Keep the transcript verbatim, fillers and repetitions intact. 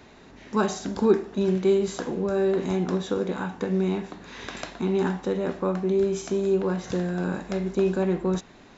what's good in this world and also the aftermath, and then after that probably see what's the everything gonna go